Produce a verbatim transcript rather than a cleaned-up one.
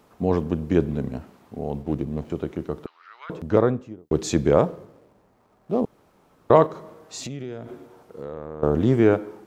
может быть, бедными вот, будем, но все-таки как-то выживать, гарантировать себя. Да? Ирак, Сирия, э, Ливия.